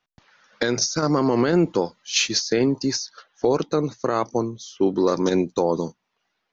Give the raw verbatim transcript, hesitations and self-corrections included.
En sama momento ŝi sentis fortan frapon sub la mentono.